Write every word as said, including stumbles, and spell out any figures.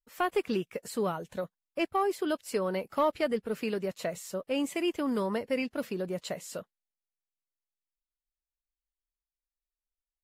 Fate clic su Altro e poi sull'opzione Copia del profilo di accesso e inserite un nome per il profilo di accesso.